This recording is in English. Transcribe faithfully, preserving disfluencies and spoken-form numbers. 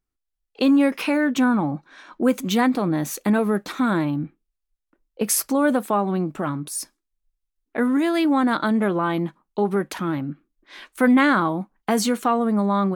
In your care journal, with gentleness and over time, explore the following prompts. I really want to underline over time. For now, as you're following along